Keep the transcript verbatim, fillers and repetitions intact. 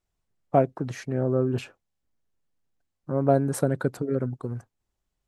farklı düşünüyor olabilir. Ama ben de sana katılıyorum bu konuda.